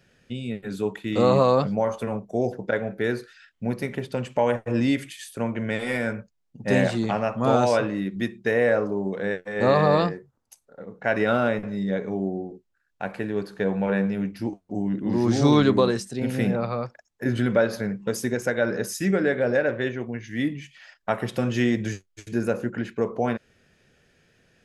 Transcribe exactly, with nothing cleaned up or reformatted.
ou que Aham, mostram um corpo, pegam peso, muito em questão de powerlift, strongman, é, entendi. Massa. Anatoly, Bitelo, é, Aham. é, o Cariani, o, aquele outro que é o Moreninho, o, Ju- o, o O Júlio Júlio, Balestrini, enfim, aham. o Júlio Balestrini. Eu sigo essa galera, eu sigo ali a galera, vejo alguns vídeos, a questão de, dos desafios que eles propõem,